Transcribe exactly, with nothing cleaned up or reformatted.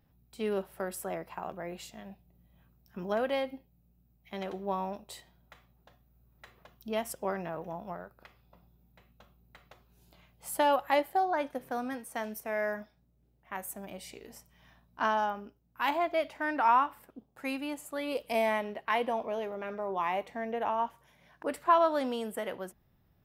do a first layer calibration. I'm loaded and it won't, yes or no won't work. So I feel like the filament sensor has some issues. Um, I had it turned off previously and I don't really remember why I turned it off, which probably means that it was